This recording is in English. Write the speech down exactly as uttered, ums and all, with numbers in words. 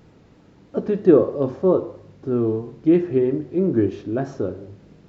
a tutor offered to give him English lesson